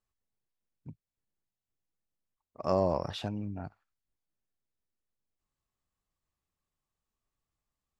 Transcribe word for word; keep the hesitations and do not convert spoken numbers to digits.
اه عشان